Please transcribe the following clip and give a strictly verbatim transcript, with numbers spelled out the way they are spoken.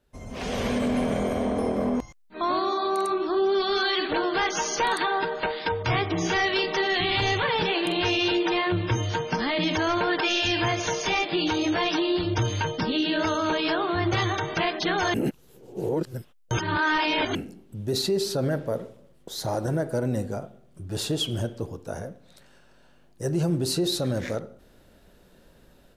विशेष समय पर साधना करने का विशेष महत्व होता है। यदि हम विशेष समय पर